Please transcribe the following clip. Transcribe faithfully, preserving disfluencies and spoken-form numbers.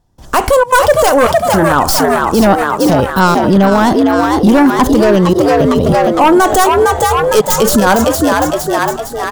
I kind of like it that we're in house. You know, okay, um, you know what? You know what? You don't have to go to New York with me. Oh, I'm not done. I'm not done. It's it's not a. It's not a. It's not a. It's not.